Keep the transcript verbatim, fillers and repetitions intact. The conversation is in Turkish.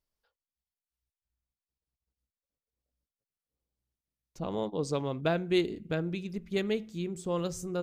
Tamam o zaman ben bir ben bir gidip yemek yiyeyim sonrasında